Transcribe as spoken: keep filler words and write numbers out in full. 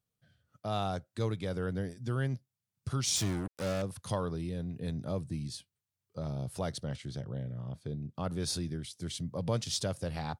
uh, go together, and they're they're in pursuit of Carly and and of these uh, flag smashers that ran off. And obviously, there's there's some, a bunch of stuff that happens